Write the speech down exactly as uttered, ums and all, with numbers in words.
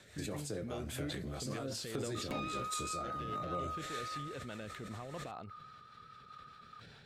sich auch selber anfertigen lassen, als Versicherung sozusagen. Aber ich finde at sige, at man er københavnerbarn.